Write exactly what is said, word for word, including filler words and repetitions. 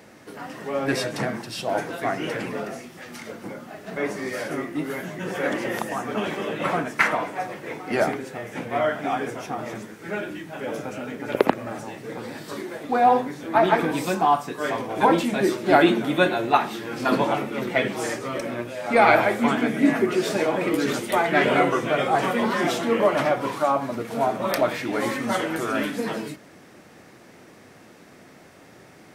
this attempt to solve the finding. Basically, yeah, so we, we went to kind of stop. Yeah. Well, I, I can given started somewhere. What you do, yeah, given, given a large number of attempts. Yeah, I, you, could, you could just say, okay, there's a finite number, but I think you're still going to have the problem of the quantum fluctuations occurring.